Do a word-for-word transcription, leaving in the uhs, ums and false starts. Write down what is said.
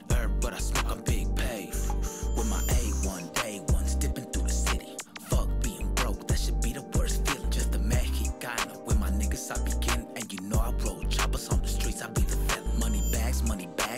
Herb, but I smoke a big pave. With my A one, day ones, dipping through the city. Fuck being broke, that should be the worst feeling. Just a Mexicano, with my niggas I begin. And you know I roll choppers on the streets, I be the villain. Money bags, money bags.